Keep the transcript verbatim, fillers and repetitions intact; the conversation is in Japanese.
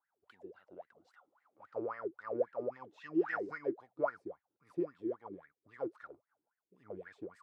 現在で働いてました。若林岡本の地にですね、ここはですよ、にせんじゅうよねんにがつから今いらっしゃいます